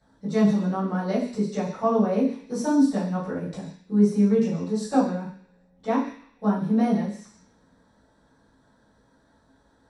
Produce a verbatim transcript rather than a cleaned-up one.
The gentleman on my left is Jack Holloway, the sunstone operator, who is the original discoverer. Jack, Juan Jimenez.